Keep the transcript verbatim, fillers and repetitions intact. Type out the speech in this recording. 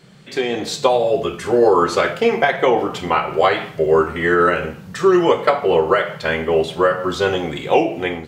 To install the drawers, I came back over to my whiteboard here and drew a couple of rectangles representing the openings